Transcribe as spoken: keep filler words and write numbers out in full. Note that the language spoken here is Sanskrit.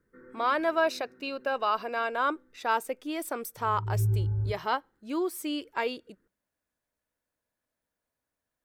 मानवशक्तियुतवाहनानां शासकीयसंस्था अस्ति, यः यू सी ऐ